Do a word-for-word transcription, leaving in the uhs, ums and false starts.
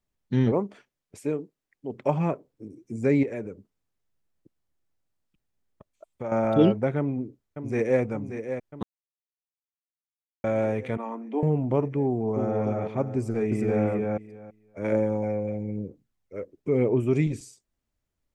امم. تمام. بس هي نطقها زي ادم، تقول. فده كان زي ادم زي ادم. كان عندهم برضو آه، حد زي آه، آه، آه، اوزوريس.